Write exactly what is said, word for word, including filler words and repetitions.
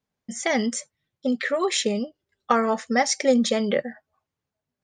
Consents in Croatian are of masculine gender.